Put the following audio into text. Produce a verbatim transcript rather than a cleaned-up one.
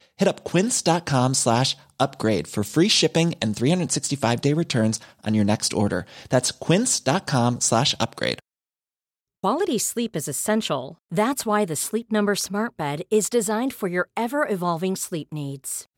Hit up quince.com slash upgrade for free shipping and three sixty-five day returns on your next order. That's quince.com slash upgrade. Quality sleep is essential. That's why the Sleep Number Smart Bed is designed for your ever-evolving sleep needs.